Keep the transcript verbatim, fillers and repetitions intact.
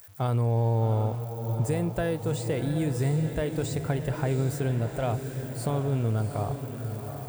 あのー、全体として イーユー 全体として借りて配分するんだったらその分のなんか